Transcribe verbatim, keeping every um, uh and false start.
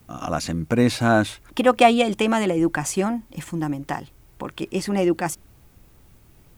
a las empresas. Creo que ahí el tema de la educación es fundamental, porque es una educación